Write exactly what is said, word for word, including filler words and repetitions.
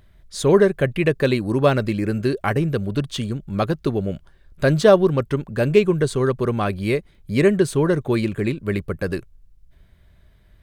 சோழர் கட்டிடக்கலை உருவானதில் இருந்து அடைந்த முதிர்ச்சியும் மகத்துவமும் தஞ்சாவூர் மற்றும் கங்கைகொண்ட சோழபுரம் ஆகிய இரண்டு சோழர் கோயில்களில் வெளிப்பட்டது.